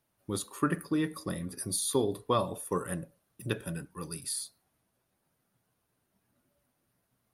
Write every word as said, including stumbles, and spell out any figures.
was critically acclaimed and sold well for an independent release.